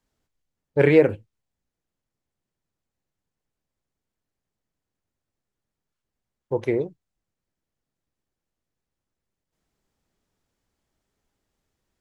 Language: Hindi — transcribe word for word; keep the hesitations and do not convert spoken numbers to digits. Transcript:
रियर। ओके।